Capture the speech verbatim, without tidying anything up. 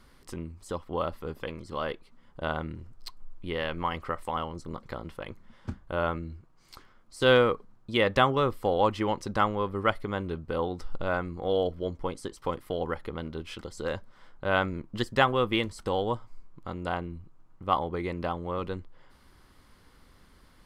and self-worth for things like um, yeah, Minecraft files and that kind of thing. Um, so yeah, download Forge. You want to download the recommended build, um, or one point six point four recommended, should I say. Um, just download the installer, and then that'll begin downloading.